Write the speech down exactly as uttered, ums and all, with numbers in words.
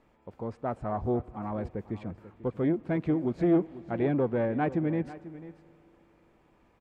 Of course, that's our hope and our expectation. But for you, thank you. We'll see you at the end of the ninety minutes.